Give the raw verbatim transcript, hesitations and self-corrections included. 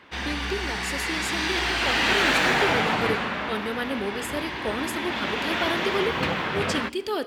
Building ଆସୋସିଏସନରେ କଥା ନିଷ୍ପତ୍ତି ନେଲା ପରେ ଅନ୍ୟମାନେ ମୋ ବିଷୟରେ କ'ଣ ସବୁ ଭାବୁଥାଇ ପାରନ୍ତି ବୋଲି ମୁଁ ଚିନ୍ତିତ ଅଛି।